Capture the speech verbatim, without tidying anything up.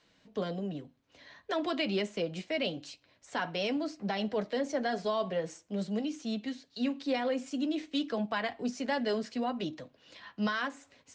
Plano Mil. Não poderia ser diferente. Sabemos da importância das obras nos municípios e o que elas significam para os cidadãos que o habitam. Mas